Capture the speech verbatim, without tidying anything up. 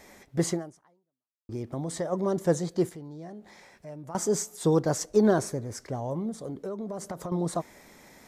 ein bisschen ans Eingemachte geht. Man muss ja irgendwann für sich definieren, was ist so das Innerste des Glaubens und irgendwas davon muss auch